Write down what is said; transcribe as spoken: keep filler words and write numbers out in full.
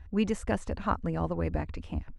We discussed it hotly all the way back to camp.